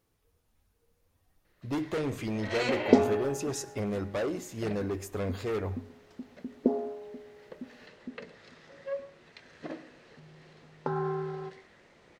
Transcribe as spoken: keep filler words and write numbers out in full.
Dicta infinidad de conferencias en el país y en el extranjero.